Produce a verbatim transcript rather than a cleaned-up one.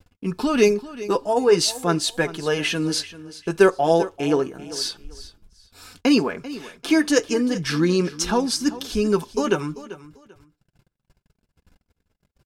including the always fun speculations that they're all aliens. Anyway, Kirta in the dream tells the king of Udum